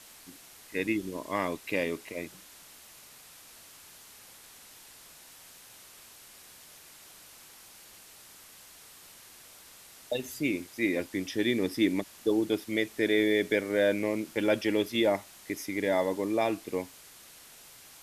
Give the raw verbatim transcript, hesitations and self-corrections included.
Carino. Ah, ok, ok. Eh sì, sì, al pincerino sì, ma ho dovuto smettere per, non- per la gelosia che si creava con l'altro.